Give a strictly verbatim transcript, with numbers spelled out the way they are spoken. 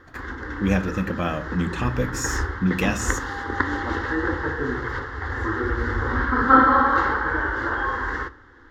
We have to think about new topics, new guests.